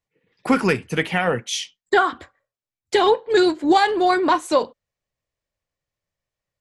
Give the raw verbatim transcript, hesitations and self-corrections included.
Quickly, to the carriage. Stop! Don't move one more muscle!